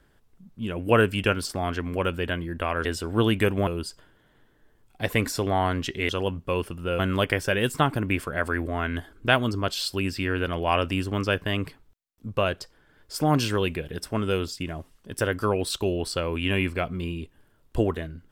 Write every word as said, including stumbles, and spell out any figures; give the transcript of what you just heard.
you know, what have you done to Solange and what have they done to your daughter is a really good one. I think Solange is, I love both of those. And like I said, it's not going to be for everyone. That one's much sleazier than a lot of these ones, I think. But Solange is really good. It's one of those, you know, it's at a girls' school, so you know you've got me pulled in.